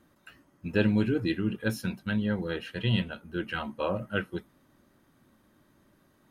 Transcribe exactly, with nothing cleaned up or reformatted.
در موجود لول ألف ثمانية وعشرين دجنبر ألف